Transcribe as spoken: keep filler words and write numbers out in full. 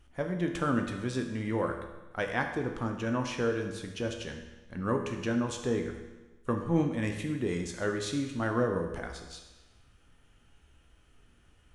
Having determined to visit New York, I acted upon General Sheridan's suggestion and wrote to General Stager, from whom in a few days I received my railroad passes.